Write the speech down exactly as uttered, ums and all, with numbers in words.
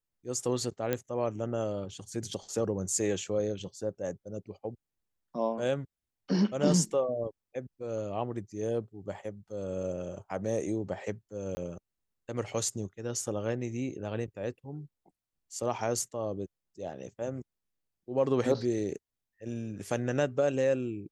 يا اسطى بص، انت عارف طبعا ان انا شخصيتي شخصيه رومانسيه شويه، شخصيه بتاعت بنات وحب. اه. فاهم؟ فانا يا اسطى بحب آه، عمرو دياب، وبحب آه، حماقي، وبحب آه، تامر حسني وكده. يا اسطى الاغاني دي، الاغاني بتاعتهم الصراحه يا اسطى بت يعني فاهم. وبرضه بحب يس. الفنانات بقى اللي هي